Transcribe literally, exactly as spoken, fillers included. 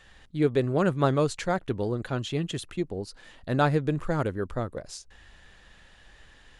You have been one of my most tractable and conscientious pupils, and I have been proud of your progress.